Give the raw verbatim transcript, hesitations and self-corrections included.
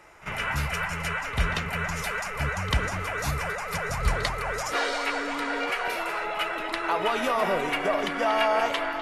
I want your, your, your.